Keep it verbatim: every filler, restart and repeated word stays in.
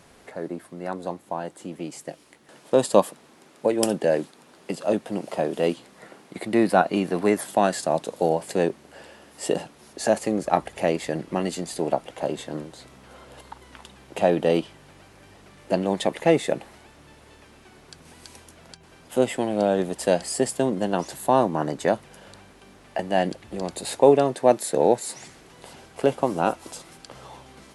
Kodi from the Amazon Fire T V stick. First off, what you want to do is open up Kodi. You can do that either with Firestarter or through Settings, Application, Manage Installed Applications, Kodi, then Launch Application. First you want to go over to System, then down to File Manager, and then you want to scroll down to Add Source, click on that.